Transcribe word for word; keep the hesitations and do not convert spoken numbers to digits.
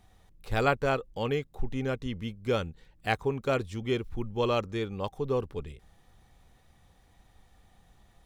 খেলাটার অনেক খুঁটিনাটি বিজ্ঞান এখনকার যুগের ফুটবলারদের নখদর্পণে